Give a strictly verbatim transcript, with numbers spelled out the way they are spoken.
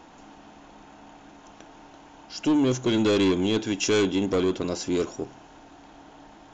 что у меня в календаре? Мне отвечают день полета на сверху.